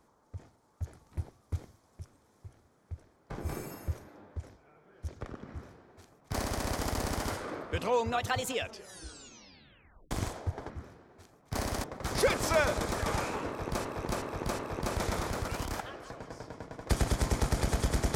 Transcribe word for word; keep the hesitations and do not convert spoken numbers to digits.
Bedrohung neutralisiert. Schütze!